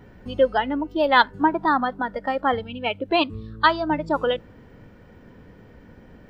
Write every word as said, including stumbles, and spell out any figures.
ඊට උගන්නමු කියලා. මට තාමත් මතකයි පළවෙනි වැටුපෙන් අයියා මට චොකලට්